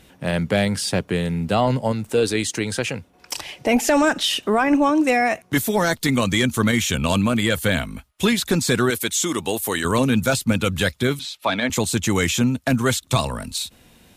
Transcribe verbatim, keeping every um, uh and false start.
And banks have been down on Thursday's trading session. Thanks so much. Ryan Huang there. Before acting on the information on Money F M, please consider if it's suitable for your own investment objectives, financial situation, and risk tolerance.